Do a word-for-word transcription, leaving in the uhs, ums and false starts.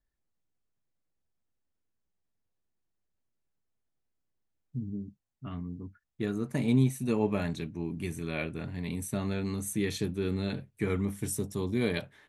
Hı hı, anladım. Ya zaten en iyisi de o bence bu gezilerde. Hani insanların nasıl yaşadığını görme fırsatı oluyor ya.